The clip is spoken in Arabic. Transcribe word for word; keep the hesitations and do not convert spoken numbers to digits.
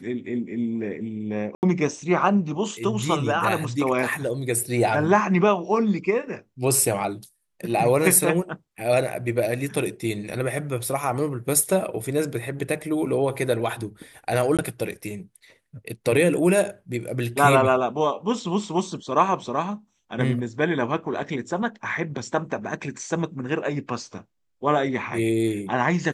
ال ال ال الأوميجا ثلاثة عندي بص توصل اديني ده لأعلى هديك مستوياتها. احلى اوميجا ثلاثة يا عم. دلعني بقى وقول لي كده. بص يا معلم، اولا السلمون انا بيبقى ليه طريقتين. انا بحب بصراحه اعمله بالباستا، وفي ناس بتحب تاكله اللي هو كده لوحده. انا هقول لك الطريقتين. الطريقه الاولى بيبقى لا لا لا بالكريمه. لا بو- بص بص بص بصراحة بصراحة أنا امم بالنسبة لي لو هاكل أكلة سمك أحب أستمتع بأكلة السمك من غير أي باستا ولا أي حاجة. ايه. أنا عايز